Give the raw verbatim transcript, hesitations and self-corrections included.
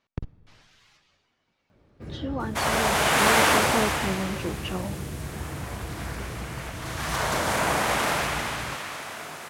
吃完所有食物之后才能煮粥。